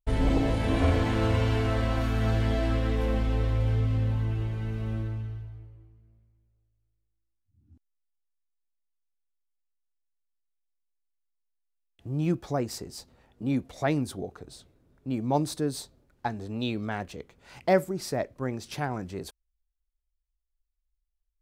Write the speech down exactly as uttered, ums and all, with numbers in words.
New places, new planeswalkers, new monsters, and new magic. Every set brings challenges